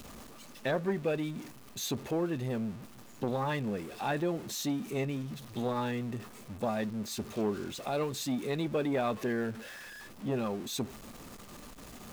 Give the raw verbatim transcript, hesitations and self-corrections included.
everybody supported him blindly. I don't see any blind Biden supporters. I don't see anybody out there, you know, su-